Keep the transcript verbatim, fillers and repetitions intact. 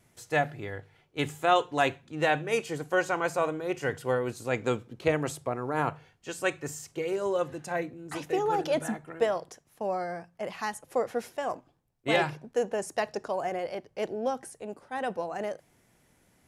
step here. It felt like that Matrix, the first time I saw the Matrix, where it was just like the camera spun around, just like the scale of the Titans. I feel like it's built for it has for for film. Like yeah. the the spectacle in it, it it looks incredible, and it